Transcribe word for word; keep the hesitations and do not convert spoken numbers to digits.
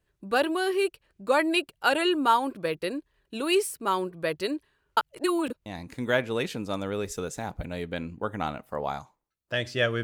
برماہٕکۍ گۄڈٕنِکۍ ارل ماونٹ بیٹن، لوئس ماونٹ بیٹن Yeah, and congratulations on the release of this app. I know you've been working on it for a while. Thanks. Yeah, we've